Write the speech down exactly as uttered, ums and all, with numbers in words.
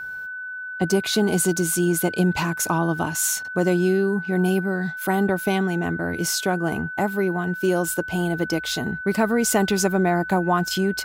Addiction is a disease that impacts all of us. Whether you, your neighbor, friend, or family member is struggling, everyone feels the pain of addiction. Recovery Centers of America wants you to